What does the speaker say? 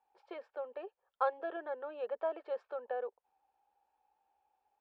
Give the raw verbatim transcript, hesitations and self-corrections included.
చేస్తుంటే అందరూ నన్ను ఎగతాళి చేస్తుంటారు.